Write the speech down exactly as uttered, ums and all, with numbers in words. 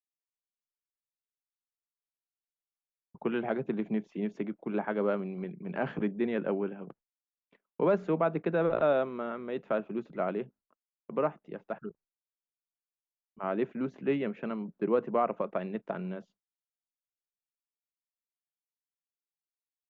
كل الحاجات اللي في نفسي، نفسي اجيب كل حاجه بقى من من, من اخر الدنيا لاولها بقى. وبس. وبعد كده بقى اما أما يدفع الفلوس اللي عليه براحتي افتح له. عليه فلوس ليا، مش انا دلوقتي بعرف اقطع النت عن الناس.